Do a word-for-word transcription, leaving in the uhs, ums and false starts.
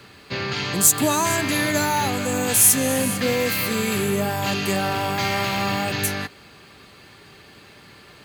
and squandered all the sympathy I got.